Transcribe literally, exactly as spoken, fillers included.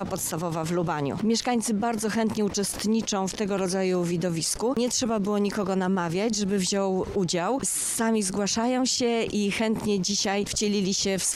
podstawowa w Lubaniu. Mieszkańcy bardzo chętnie uczestniczą w tego rodzaju widowisku. Nie trzeba było nikogo namawiać, żeby wziął udział. Sami zgłaszają się i chętnie dzisiaj wcielili się w